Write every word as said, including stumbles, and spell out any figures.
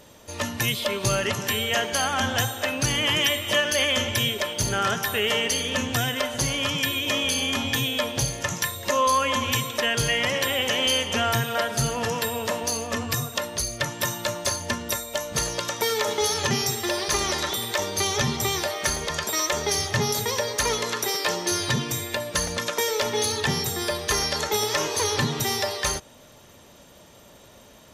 ईश्वर की अदालत में चलेगी ना तेरी मर्जी, कोई चलेगा न जोर।